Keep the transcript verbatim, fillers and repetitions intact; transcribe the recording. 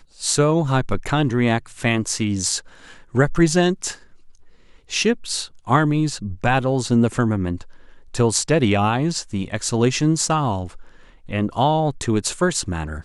So hypochondriac fancies represent ships, armies, battles in the firmament, till steady eyes the exhalation solve, and all to its first matter.